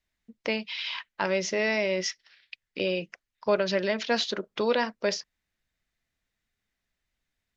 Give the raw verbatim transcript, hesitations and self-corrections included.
A veces eh, conocer la infraestructura, pues